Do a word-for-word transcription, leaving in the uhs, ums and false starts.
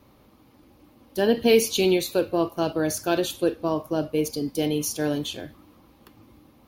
Dunipace Juniors Football Club are a Scottish football club based in Denny, Stirlingshire.